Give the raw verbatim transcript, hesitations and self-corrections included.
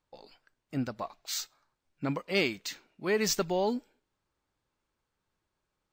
in the box. Number eight. Where is the ball?